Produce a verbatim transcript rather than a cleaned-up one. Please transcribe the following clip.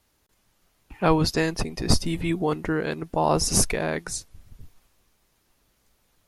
I was dancing to Stevie Wonder and Boz Scaggs.